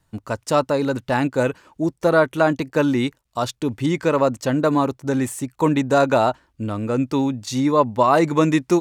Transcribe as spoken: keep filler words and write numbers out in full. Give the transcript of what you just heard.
ಕಚ್ಚಾ ತೈಲದ್ ಟ್ಯಾಂಕರ್ ಉತ್ತರ ಅಟ್ಲಾಂಟಿಕ್ಕಲ್ಲಿ ಅಷ್ಟ್ ಭೀಕರವಾದ್ ಚಂಡಮಾರುತ್ದಲ್ಲಿ ಸಿಕ್ಕೊಂಡಿದ್ದಾಗ ನಂಗಂತೂ ಜೀವ ಬಾಯ್ಗ್ ಬಂದಿತ್ತು.